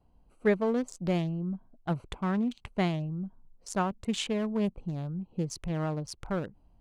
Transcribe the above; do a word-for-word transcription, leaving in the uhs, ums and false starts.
Frivolous dame of tarnished fame sought to share with him his perilous purse.